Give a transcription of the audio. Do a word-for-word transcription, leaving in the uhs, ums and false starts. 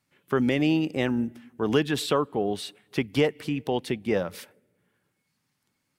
for many in religious circles to get people to give.